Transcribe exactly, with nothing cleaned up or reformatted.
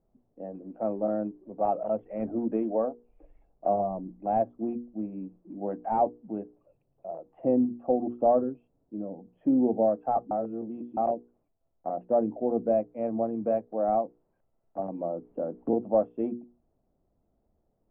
and we kind of learned about us and who they were. Um, last week we were out with uh, ten total starters. You know, two of our top reserves out. Our starting quarterback and running back were out. Um, our, our, both of our safety